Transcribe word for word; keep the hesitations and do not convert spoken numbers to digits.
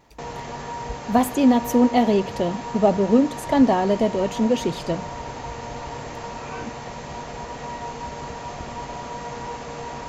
Was die Nation erregte, über berühmte Skandale der deutschen Geschichte.